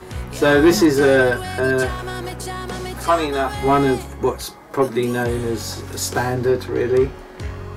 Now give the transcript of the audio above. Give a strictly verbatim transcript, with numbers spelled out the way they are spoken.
So this is a, a funny enough one of what's probably known as a standard, really.